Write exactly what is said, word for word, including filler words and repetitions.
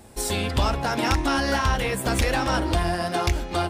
Sì, portami a ballare stasera Marlena.